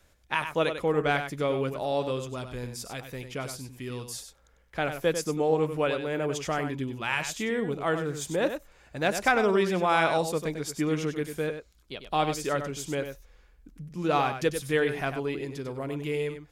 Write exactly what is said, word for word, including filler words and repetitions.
athletic quarterback to go with all those weapons. I think Justin Fields kind of fits the mold of what Atlanta was trying to do last year with Arthur Smith, and that's kind of the reason why I also think the Steelers are a good fit. Yep. Obviously, Arthur Smith uh, dips very heavily into the running game.